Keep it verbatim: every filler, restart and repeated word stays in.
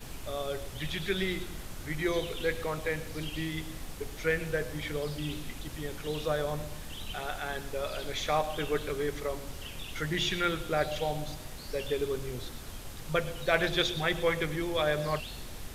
uh, digitally video-led content will be the trend that we should all be keeping a close eye on, uh, and, uh, and a sharp pivot away from traditional platforms that deliver news. But that is just my point of view. I am not